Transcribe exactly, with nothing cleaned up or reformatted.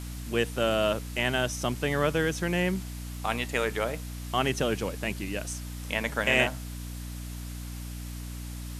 with uh, Anna something or other is her name. Anya Taylor-Joy. Anya Taylor-Joy. Thank you. Yes. Anna Karenina.